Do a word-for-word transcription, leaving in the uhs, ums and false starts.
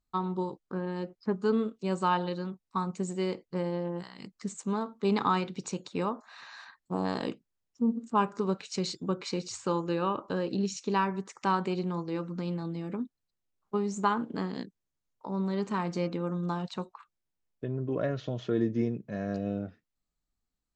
bu, eee, kadın yazarların fantezi, eee, kısmı beni ayrı bir çekiyor. Eee, çünkü farklı bakış aşı bakış açısı oluyor. Eee, ilişkiler bir tık daha derin oluyor, buna inanıyorum. O yüzden, eee, onları tercih ediyorum daha çok. Senin bu en son söylediğin, eee